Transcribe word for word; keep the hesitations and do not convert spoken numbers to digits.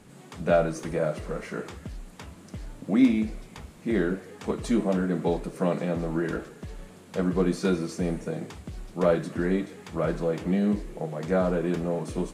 that is the gas pressure. We here put two hundred in both the front and the rear. Everybody says the same thing. Rides great, rides like new. Oh my God, I didn't know it was supposed to